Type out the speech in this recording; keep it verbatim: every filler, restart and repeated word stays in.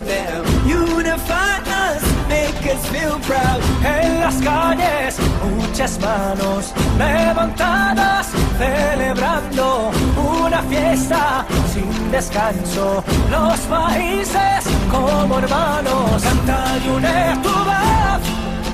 them. Unify us, make us feel proud. En las calles, muchas manos levantadas, celebrando una fiesta sin descanso. Los países como hermanos, cantar y unir tu voz.